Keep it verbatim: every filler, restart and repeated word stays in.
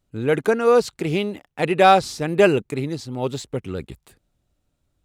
لڑکن ٲس کرٛہِنۍ Adidas sandal کرٛہنِس Moses پٮ۪ٹھ لٲگِتھ